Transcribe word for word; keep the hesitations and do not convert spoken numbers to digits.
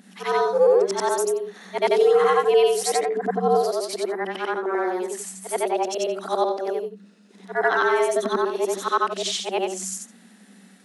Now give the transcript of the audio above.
Calhoun tells me that if you have made certain proposals to her counterparts, said Dave coldly, her eyes upon his hawkish face.